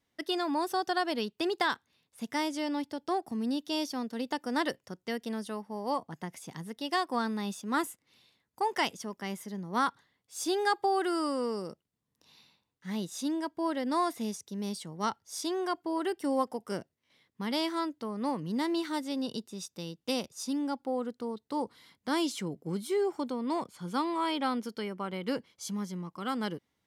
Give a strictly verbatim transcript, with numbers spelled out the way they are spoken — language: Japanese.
月の妄想トラベル行ってみた。世界中の人とコミュニケーション取りたくなるとっておきの情報を私あずきがご案内します。今回紹介するのはシンガポール。はい、シンガポールの正式名称はシンガポール共和国。マレー半島の南端に位置していて、シンガポール島と大小ごじゅうほどのサザンアイランズと呼ばれる島々からなる